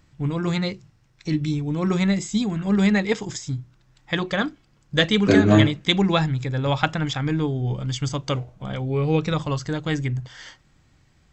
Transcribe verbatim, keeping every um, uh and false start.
ونقول له هنا البي ونقول له هنا السي ونقول له هنا الاف اوف سي. حلو الكلام ده تيبل كده تمام. يعني تيبل وهمي كده اللي هو حتى انا مش عامل له مش مسطره وهو كده خلاص كده كويس جدا.